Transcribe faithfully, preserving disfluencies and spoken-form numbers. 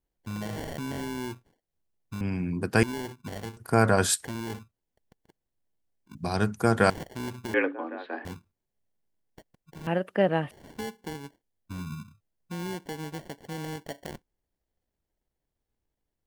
हम्म बताइए का राष्ट्र भारत का रा, पेड़ कौन सा है? भारत का राष्ट्र हम्म, ये तो मुझे सच में नहीं पता।